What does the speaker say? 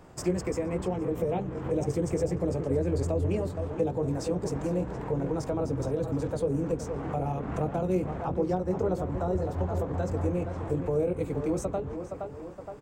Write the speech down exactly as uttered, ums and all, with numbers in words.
gestiones que se han hecho a nivel federal, de las gestiones que se hacen con las autoridades de los Estados Unidos, de la coordinación que se tiene con algunas cámaras empresariales, como es el caso de INDEX, para tratar de apoyar dentro de las facultades, de las pocas facultades que tiene el Poder Ejecutivo Estatal.